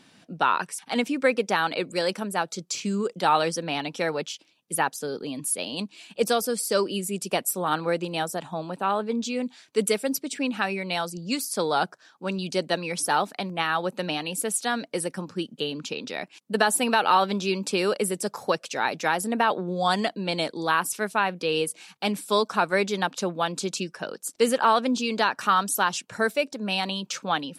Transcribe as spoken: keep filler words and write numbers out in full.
box. And if you break it down, it really comes out to two dollars a manicure, which is absolutely insane. It's also so easy to get salon-worthy nails at home with Olive and June. The difference between how your nails used to look when you did them yourself and now with the Mani system is a complete game changer. The best thing about Olive and June too is it's a quick dry. Dries in about one minute, lasts for five days, and full coverage in up to one to two coats. Visit olive and june dot com slash perfect mani twenty